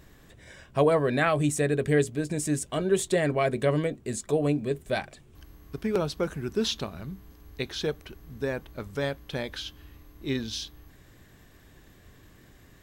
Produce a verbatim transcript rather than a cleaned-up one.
However, now he said it appears businesses understand why the government is going with V A T. The people I've spoken to this time accept that a V A T tax is